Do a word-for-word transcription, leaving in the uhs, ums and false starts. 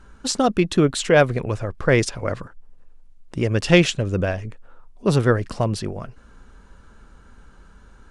Let's not be too extravagant with our praise, however. The imitation of the bag was a very clumsy one.